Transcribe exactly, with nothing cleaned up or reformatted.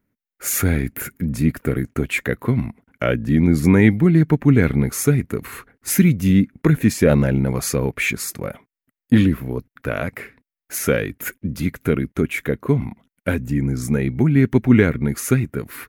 Сайт дикторы точка ком – один из наиболее популярных сайтов среди профессионального сообщества. Или вот так. Сайт дикторы точка ком – один из наиболее популярных сайтов